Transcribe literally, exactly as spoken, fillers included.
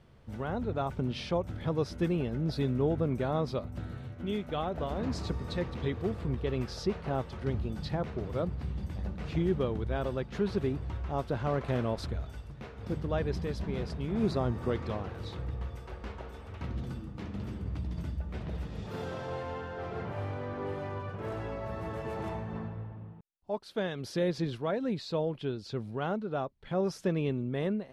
Rounded up and shot Palestinians in northern Gaza. New guidelines to protect people from getting sick after drinking tap water. And Cuba without electricity after Hurricane Oscar. With the latest S B S News, I'm Greg Dyers. Oxfam says Israeli soldiers have rounded up Palestinian men